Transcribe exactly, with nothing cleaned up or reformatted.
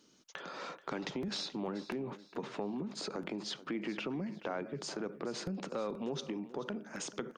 Continuous monitoring of performance against predetermined targets represents a most important aspect